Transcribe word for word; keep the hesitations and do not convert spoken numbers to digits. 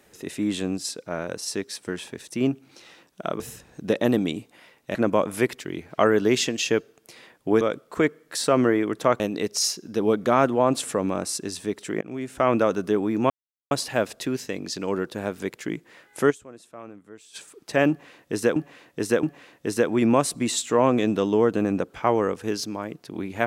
Ephesians uh, six, verse fifteen, uh, with the enemy, and about victory, our relationship. With a quick summary, we're talking, and it's that what God wants from us is victory. And we found out that there, we must have two things in order to have victory. First one is found in verse ten, is that is that is that we must be strong in the Lord and in the power of His might. We have